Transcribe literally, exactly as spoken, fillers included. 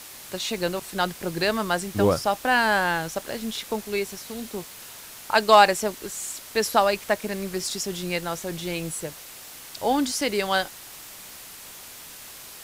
tá chegando ao final do programa, mas então Boa. só pra, só pra gente concluir esse assunto, agora, se o pessoal aí que tá querendo investir seu dinheiro na nossa audiência, onde seriam a,